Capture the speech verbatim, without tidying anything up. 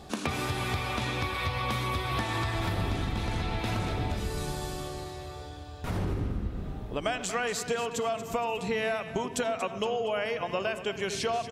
The men's race still to unfold here. Buta of Norway on the left of your shot.